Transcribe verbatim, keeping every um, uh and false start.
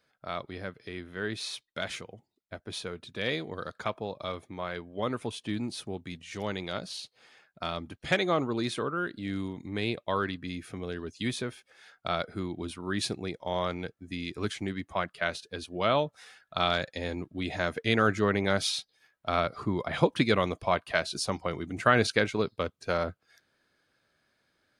Uh, we have a very special episode today where a couple of my wonderful students will be joining us. Um, depending on release order, you may already be familiar with Yusuf, uh, who was recently on the Elixir Newbie podcast as well. Uh, and we have Einar joining us, uh, who I hope to get on the podcast at some point. We've been trying to schedule it, but uh,